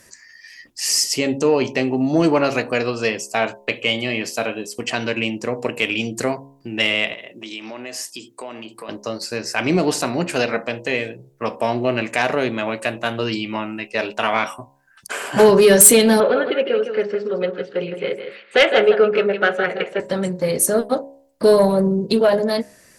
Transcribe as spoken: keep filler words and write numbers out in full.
Siento y tengo muy buenos recuerdos de estar pequeño y estar escuchando el intro, porque el intro de Digimon es icónico. Entonces, a mí me gusta mucho. De repente lo pongo en el carro y me voy cantando Digimon de que al trabajo. Obvio, sí, no, uno tiene que buscar sus momentos felices. ¿Sabes a mí con qué me pasa exactamente eso? Con igual una